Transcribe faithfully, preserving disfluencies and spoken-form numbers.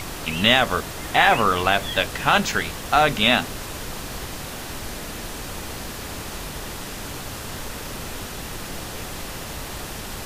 He never, ever left the country again.